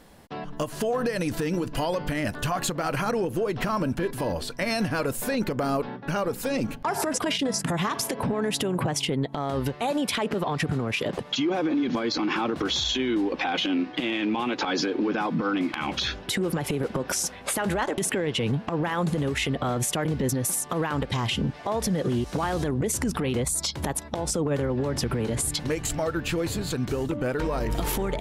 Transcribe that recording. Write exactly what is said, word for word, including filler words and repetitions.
Afford Anything with Paula Pant talks about how to avoid common pitfalls and how to think about how to think. Our first question is perhaps the cornerstone question of any type of entrepreneurship. Do you have any advice on how to pursue a passion and monetize it without burning out? Two of my favorite books sound rather discouraging around the notion of starting a business around a passion. Ultimately, while the risk is greatest, that's also where the rewards are greatest. Make smarter choices and build a better life. Afford